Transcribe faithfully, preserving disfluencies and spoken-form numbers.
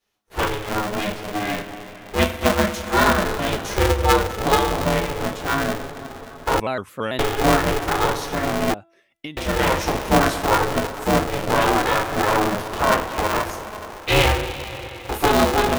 Our friend Australia International Correspondent for the Well Enough Knowledge Podcast and a fellow